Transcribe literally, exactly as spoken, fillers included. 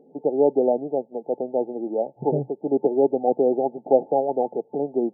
les périodes de l'année quand, quand on est dans une rivière. Pour respecter les périodes de montaison du poisson, donc plein de